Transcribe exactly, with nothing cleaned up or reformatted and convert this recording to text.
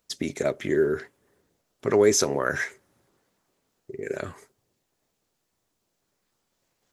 speak up, you're put away somewhere, you know.